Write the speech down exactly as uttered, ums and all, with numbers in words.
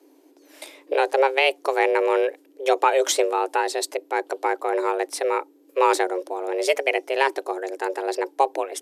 No tämä Veikko Vennamon jopa yksinvaltaisesti paikkapaikoin hallitsema maaseudun puolue, niin sitä pidettiin lähtökohdiltaan tällaisena populistisena